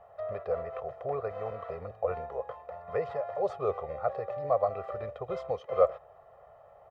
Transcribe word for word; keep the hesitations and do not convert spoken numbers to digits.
mit der Metropolregion Bremen-Oldenburg. Welche Auswirkungen hat der Klimawandel für den Tourismus oder